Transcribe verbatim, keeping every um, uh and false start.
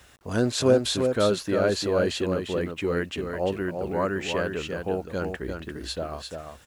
Landslips have caused the isolation of Lake George and altered the watershed of the whole country to the south.